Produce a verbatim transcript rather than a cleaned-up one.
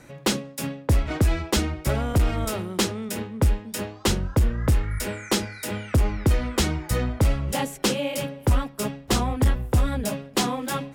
Let's get it crunk up on up, fun up on up.